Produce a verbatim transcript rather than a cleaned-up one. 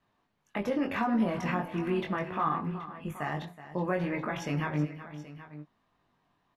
I didn't come here to have you read my palm, he said, already regretting having...